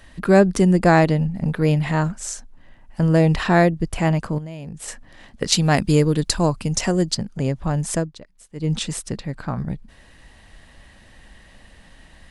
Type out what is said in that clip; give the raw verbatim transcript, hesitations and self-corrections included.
grubbed in the garden and greenhouse, and learned hard botanical names that she might be able to talk intelligently upon subjects that interested her comrade.